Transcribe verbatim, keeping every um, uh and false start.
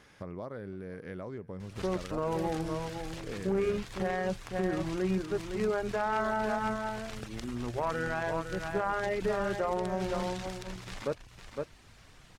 Para el bar, el, el audio lo podemos descargar. Eh, we have to leave with you and I in the water and the slide. But, but